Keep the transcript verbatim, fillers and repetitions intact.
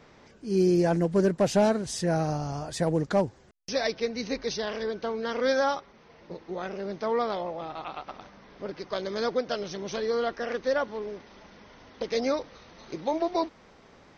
y al no poder pasar se ha, se ha volcado. Hay quien dice que se ha reventado una rueda o, o ha reventado la de agua, porque cuando me he dado cuenta nos hemos salido de la carretera por un pequeño y pum, pum, pum.